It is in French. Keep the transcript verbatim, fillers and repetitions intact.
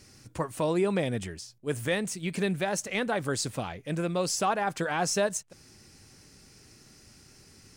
Portfolio managers. With Vint, you can invest and diversify into the most sought-after assets.